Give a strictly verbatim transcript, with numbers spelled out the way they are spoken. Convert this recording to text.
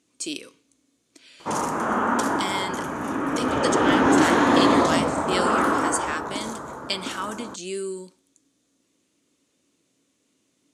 to you. And think of the times that in your life failure has happened, and how did you